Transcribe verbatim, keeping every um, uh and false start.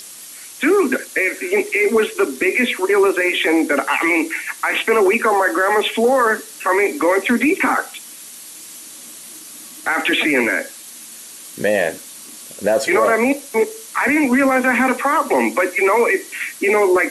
Dude, it, it was the biggest realization that, I mean, I spent a week on my grandma's floor coming, going through detox after seeing that. Man, that's You know rough. what I mean? I didn't realize I had a problem, but, you know, it, you know, like,